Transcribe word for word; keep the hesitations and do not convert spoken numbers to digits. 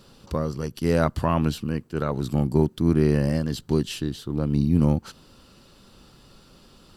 I was like, yeah, I promised Mick that I was going to go through there and it's butt shit, so let me, you know.